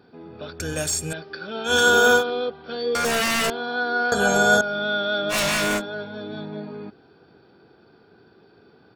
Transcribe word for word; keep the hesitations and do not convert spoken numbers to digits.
Baklas na kapalaran.